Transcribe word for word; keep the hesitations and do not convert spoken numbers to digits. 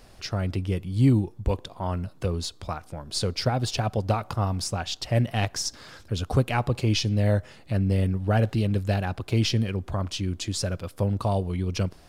trying to get you booked on those platforms. So travis chappell dot com slash ten X. There's a quick application there. And then right at the end of that application, it'll prompt you to set up a phone call where you'll jump